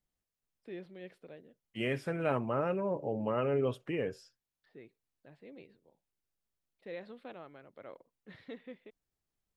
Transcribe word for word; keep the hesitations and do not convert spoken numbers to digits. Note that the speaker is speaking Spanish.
Sí, es muy extraña. ¿Pies en la mano o mano en los pies? Sí, así mismo. Serías un fenómeno, pero